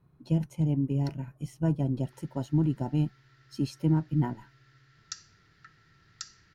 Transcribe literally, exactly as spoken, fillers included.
Jartzearen beharra ezbaian jartzeko asmorik gabe, sistema penala.